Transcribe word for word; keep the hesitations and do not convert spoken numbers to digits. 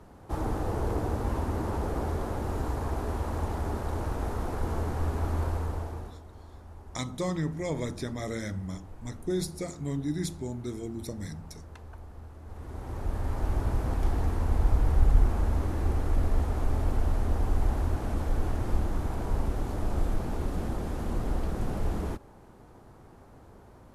Antonio prova a chiamare Emma, ma questa non gli risponde volutamente.